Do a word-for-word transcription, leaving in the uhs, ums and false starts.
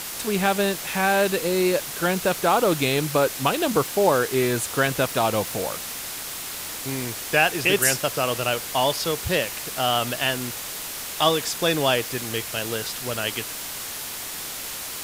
We haven't had a Grand Theft Auto game, but my number four is Grand Theft Auto four. Mm, that is the it's... Grand Theft Auto that I would also pick, um, and I'll explain why it didn't make my list when I get